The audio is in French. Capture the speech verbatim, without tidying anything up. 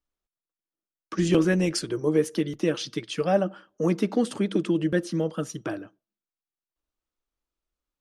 Plusieurs annexes de mauvaise qualité architecturale ont été construites autour du bâtiment principal.